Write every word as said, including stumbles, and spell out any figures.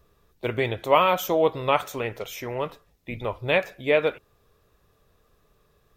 Der binne twa soarten nachtflinters sjoend dy't noch net earder yn de oan binne.